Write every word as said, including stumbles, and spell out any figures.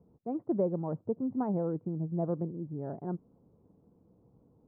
Thanks to Vegamour, sticking to my hair routine has never been easier, and I'm